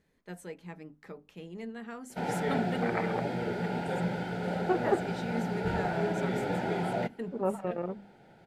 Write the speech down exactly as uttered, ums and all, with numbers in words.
That's like having cocaine in the house for someone who has issues with uh, substances. And uh-huh. so